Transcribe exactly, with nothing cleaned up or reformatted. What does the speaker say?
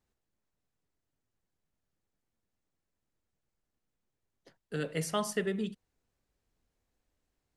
E, esas sebebi